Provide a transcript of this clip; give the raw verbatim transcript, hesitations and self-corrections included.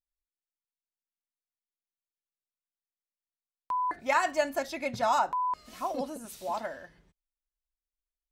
Yeah, I've done such a good job. How old is this water?